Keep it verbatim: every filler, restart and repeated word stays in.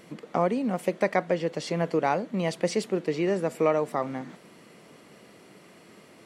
Ori no afecta cap vegetació natural ni espècies protegides de flora o fauna.